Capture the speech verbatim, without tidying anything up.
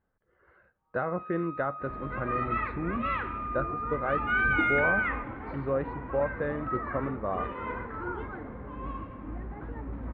Daraufhin gab das Unternehmen zu, dass es bereits zuvor zu solchen Vorfällen gekommen war.